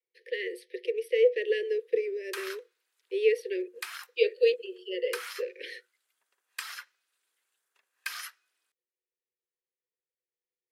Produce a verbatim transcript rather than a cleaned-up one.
Class, perché mi stavi parlando prima, no? E io sono più a quindici adesso.